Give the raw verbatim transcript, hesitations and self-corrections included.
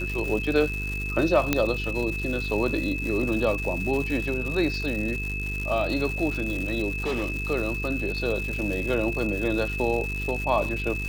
数。我记得很小很小的时候听的所谓的一有一种叫广播剧，就是类似于啊、呃、一个故事里面有各种个人分角色，就是每个人会每个人在说说话，就是